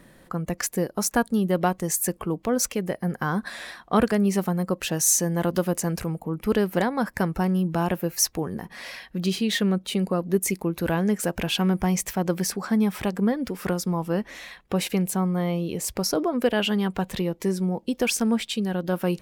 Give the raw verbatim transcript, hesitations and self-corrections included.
Konteksty ostatniej debaty z cyklu Polskie D N A organizowanego przez Narodowe Centrum Kultury w ramach kampanii Barwy Wspólne. W dzisiejszym odcinku Audycji Kulturalnych zapraszamy Państwa do wysłuchania fragmentów rozmowy poświęconej sposobom wyrażania patriotyzmu i tożsamości narodowej